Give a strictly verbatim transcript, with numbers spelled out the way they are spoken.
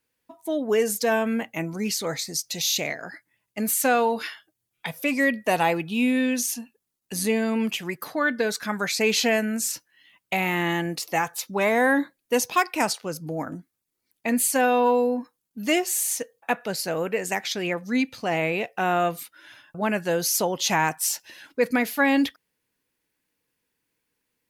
helpful wisdom and resources to share. And so I figured that I would use Zoom to record those conversations, and that's where this podcast was born. And so this episode is actually a replay of one of those soul chats with my friend